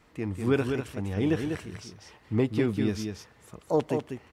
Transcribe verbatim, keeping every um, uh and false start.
teenwoordigheid van die Heilige Gees met jou wees vir altyd